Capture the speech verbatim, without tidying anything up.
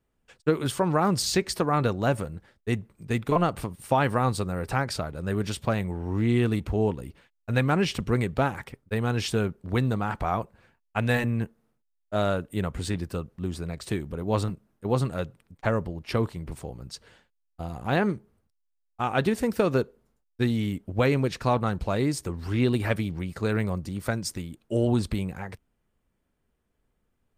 So it was from round six to round eleven. They'd, they'd gone up for five rounds on their attack side, and they were just playing really poorly. And they managed to bring it back. They managed to win the map out, and then, uh, you know, proceeded to lose the next two. But it wasn't it wasn't a terrible choking performance. Uh, I am, I do think though that the way in which Cloud nine plays, the really heavy re-clearing on defense, the always being active